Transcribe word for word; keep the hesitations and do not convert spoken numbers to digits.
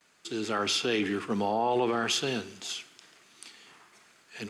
is our Savior from all of our sins. And